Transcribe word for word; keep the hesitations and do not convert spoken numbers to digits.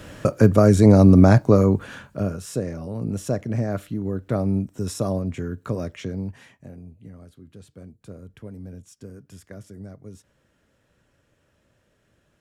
uh, advising on the Macklowe uh, sale. In the second half, you worked on the Solinger collection. And, you know, as we've just spent uh, twenty minutes to discussing, that was